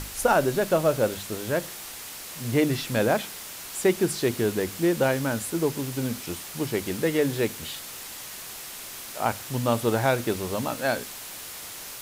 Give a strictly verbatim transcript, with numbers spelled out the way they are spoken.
Sadece kafa karıştıracak gelişmeler. sekiz çekirdekli Dimensity dokuz bin üç yüz bu şekilde gelecekmiş. Artık bundan sonra herkes o zaman yani